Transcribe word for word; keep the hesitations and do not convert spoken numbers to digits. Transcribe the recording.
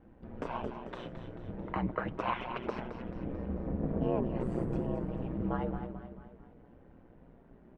Take and protect. Here you're stealing in my way.